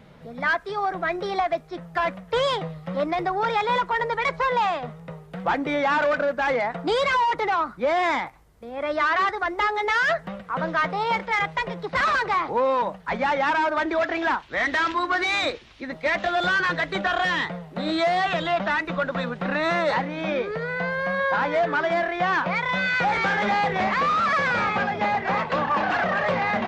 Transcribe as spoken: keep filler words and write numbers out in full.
எல்லாத்தையும் ஒரு வண்டியில வச்சு கட்டி என்ன இந்த ஊர் எல்லையில கொண்டு வந்து விட சொல்லு. வண்டியை யார் ஓட்டுறது தாயே? நீதான் ஓட்டணும். ஏன்? வேற யாராவது வந்தாங்கன்னா அவங்க அதே இடத்துல ரத்தம் கக்கி சாவாங்க. ஓ ஐயா, யாராவது வண்டி ஓட்டுறீங்களா? வேண்டாம் பூபதி, இது கேட்டதெல்லாம் நான் கட்டி தர்றேன். நீயே எல்லையை தாண்டி கொண்டு போய் விட்டுரு. சரி தாயே, மலை ஏறியா? மலை ஏறு.